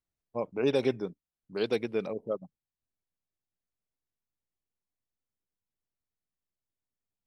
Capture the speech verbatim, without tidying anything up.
آه، بعيده جدا. بعيده جدا قوي فعلا.